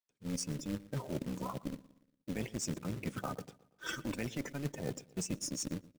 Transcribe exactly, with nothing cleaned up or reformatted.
Wie sind sie erhoben worden? Welche sind angefragt? Und welche Qualität besitzen sie?